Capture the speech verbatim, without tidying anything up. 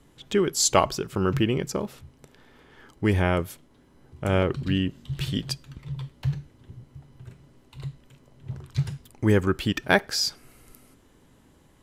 two, it stops it from repeating itself. We have uh, repeat. We have repeat x.